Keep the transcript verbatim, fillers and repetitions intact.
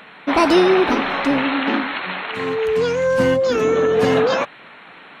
Ba-doo-ba-doo.